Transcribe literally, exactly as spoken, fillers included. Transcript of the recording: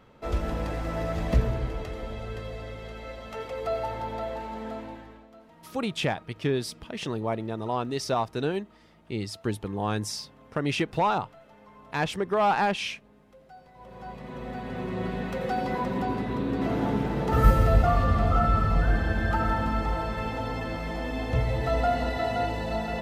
Footy chat, because patiently waiting down the line this afternoon is Brisbane Lions premiership player, Ash McGrath. Ash.